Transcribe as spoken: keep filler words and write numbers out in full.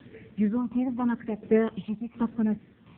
жүз он сегиз дана китапты жеке китапхана